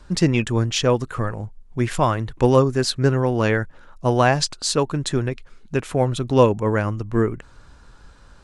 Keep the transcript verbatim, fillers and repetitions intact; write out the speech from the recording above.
Continue to unshell the kernel. We find, below this mineral layer, a last silken tunic that forms a globe around the brood.